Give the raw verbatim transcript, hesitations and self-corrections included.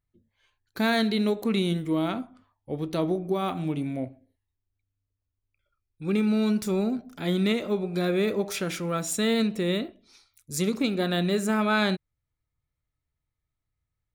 kandi n'okurindwa obutabugwa murimo. Buri muntu aine obugabe okushashura sente zirikwingana n'ez'abandi.